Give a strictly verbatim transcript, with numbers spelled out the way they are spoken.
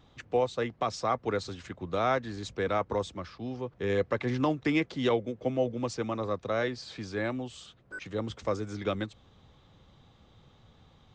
possa aí passar por essas dificuldades, esperar a próxima chuva, é, para que a gente não tenha que, como algumas semanas atrás fizemos, tivemos que fazer desligamentos